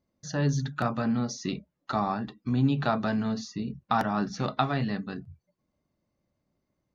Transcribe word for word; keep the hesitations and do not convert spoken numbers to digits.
Oversized cabanossi, called mini cabanossi, are also available.